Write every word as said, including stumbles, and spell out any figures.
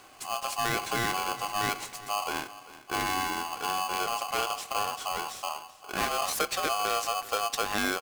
Such a